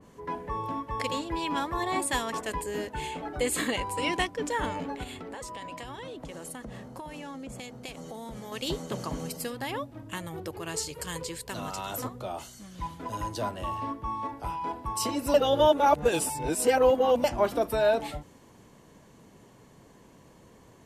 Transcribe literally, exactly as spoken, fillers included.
クリーミーマーマライサーを一つで、それつゆだくじゃん。確かに可愛いけどさ、こういうお店って大盛りとかも必要だよ。あの男らしい漢字二文字だぞ。あーそっか、うん、じゃあね、あチーズのモーマップスシャローモーメお一つ。